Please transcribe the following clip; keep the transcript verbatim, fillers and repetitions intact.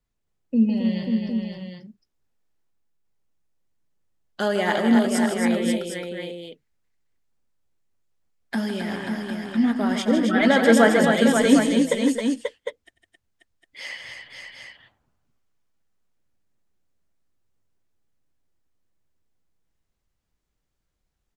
Mm. Oh yeah, Uno's oh, yeah, great. great. Oh yeah, oh yeah. Oh my gosh, I lined up just like amazing.